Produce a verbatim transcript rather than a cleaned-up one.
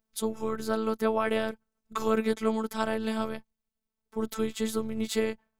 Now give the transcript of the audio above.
चौपट जाल्लो त्या वाड्यार घर घेतलो म्हूण थारायल्लें हांवें, पूण थंयचे जमिनीचे